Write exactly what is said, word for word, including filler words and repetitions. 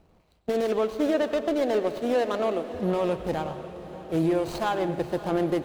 Ni en el bolsillo de Pepe ni en el bolsillo de Manolo. No lo esperaba. Ellos saben perfectamente